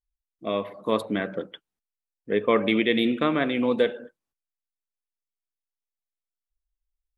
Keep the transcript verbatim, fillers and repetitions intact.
of cost method. Record dividend income, and you know that